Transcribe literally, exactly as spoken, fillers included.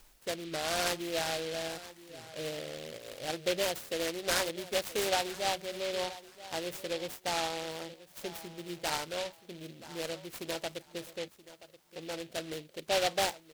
animali, al, eh, al benessere animale, mi piaceva l'idea che loro avessero questa sensibilità, no? Quindi mi ero avvicinata per questo fondamentalmente. Poi vabbè,